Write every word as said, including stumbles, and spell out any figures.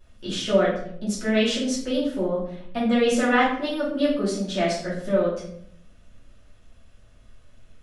is short, inspiration is painful, and there is a rattling of mucus in chest or throat.